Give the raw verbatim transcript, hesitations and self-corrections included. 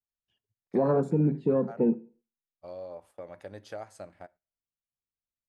في واحدة سنة شياط كده. اه، فما كانتش احسن حاجة.